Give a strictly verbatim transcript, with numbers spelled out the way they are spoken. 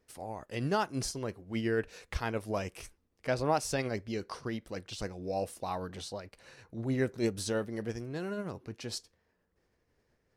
far, and not in some like weird kind of like, guys, I'm not saying like be a creep, like just like a wallflower, just like weirdly observing everything. No, no, no, no. But just